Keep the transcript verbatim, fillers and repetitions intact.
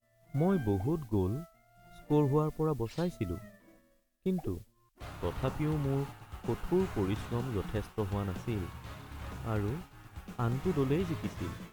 মই বহুত goal score হোৱাৰ পৰা বচাইছিলোঁ, কিন্তু তথাপিও মোৰ কঠোৰ পৰিশ্ৰম যথেষ্ট হোৱা নাছিল আৰু আনটো দলেই জিকিছিল।